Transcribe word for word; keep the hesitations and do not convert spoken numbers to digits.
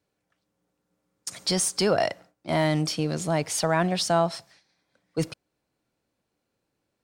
just do it. And he was like, surround yourself